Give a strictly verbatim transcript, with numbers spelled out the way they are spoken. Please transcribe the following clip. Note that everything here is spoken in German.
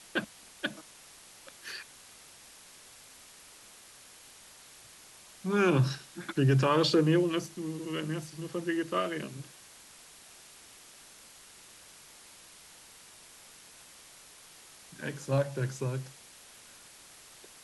Ja, vegetarische Ernährung ist, du ernährst dich nur von Vegetariern. Exakt, exakt.